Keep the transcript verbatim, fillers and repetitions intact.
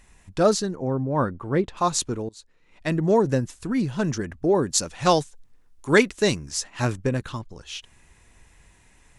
dozen or more great hospitals, and more than three hundred boards of health, great things have been accomplished.